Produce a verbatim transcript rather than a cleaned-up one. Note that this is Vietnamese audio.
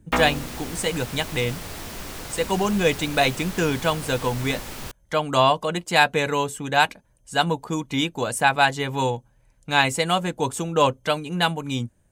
tranh cũng sẽ được nhắc đến. Sẽ có bốn người trình bày chứng từ trong giờ cầu nguyện, trong đó có Đức cha Pero Sudat, giám mục hưu trí của Sarajevo. Ngài sẽ nói về cuộc xung đột trong những năm một nghìn